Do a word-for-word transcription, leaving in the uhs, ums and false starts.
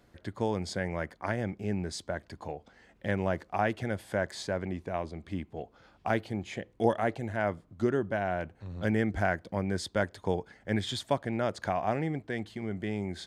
spectacle and saying like, I am in the spectacle and like I can affect seventy thousand people. I can cha- or I can have good or bad mm-hmm. an impact on this spectacle, and it's just fucking nuts, Kyle. I don't even think human beings